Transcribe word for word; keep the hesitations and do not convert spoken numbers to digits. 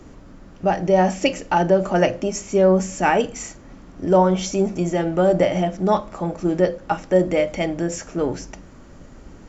but there are six other collective sale sites launched since December that have not concluded after their tenders closed